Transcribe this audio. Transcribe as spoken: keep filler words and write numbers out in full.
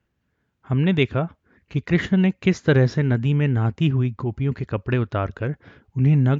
हमने देखा कि कृष्ण ने किस तरह से नदी में नहाती हुई गोपियों के कपड़े उतारकर उन्हें नग्न